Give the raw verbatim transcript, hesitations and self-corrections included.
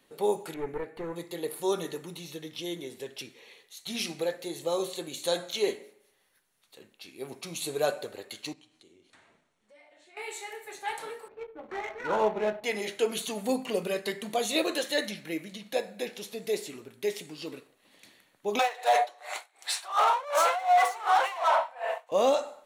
Pokrio, brate, ove telefone, da budi iznenađenje, znači, stižu, brate, zvao sam i sad će. Znači, evo, čuj se vrata, brate, čutite. Ej, šerife, šta je toliko hitno? Jo, brate, nešto mi se uvuklo, brate, tu pazi, nemoj da sediš, bre, vidi kad nešto se desilo, brate, desi božo, brate. Pogledaj, šta je to? Šta? Šta je desilo, bre? A?